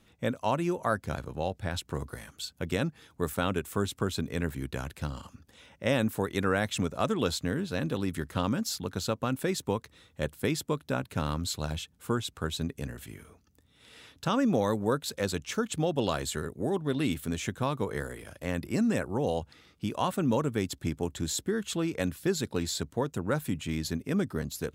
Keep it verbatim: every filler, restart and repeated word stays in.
and audio archive of all past programs. Again, we're found at first person interview dot com. And for interaction with other listeners and to leave your comments, look us up on Facebook at facebook dot com slash first person interview. Tommy Moore works as a church mobilizer at World Relief in the Chicago area, and in that role, he often motivates people to spiritually and physically support the refugees and immigrants that